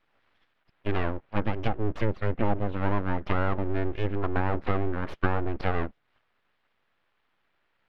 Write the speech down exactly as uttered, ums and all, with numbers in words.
you know, I've been getting two, three problems whenever I can, and then even the mild thing responding to